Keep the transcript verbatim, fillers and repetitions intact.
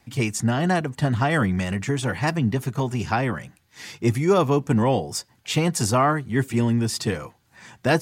indicates nine out of ten hiring managers are having difficulty hiring. If you have open roles, chances are you're feeling this too. That's